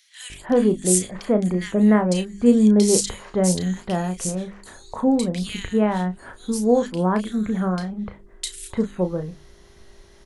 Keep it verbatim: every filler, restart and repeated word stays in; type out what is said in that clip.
hurriedly ascended the narrow, dimly lit stone staircase, calling to Pierre, who was lagging behind, to follow.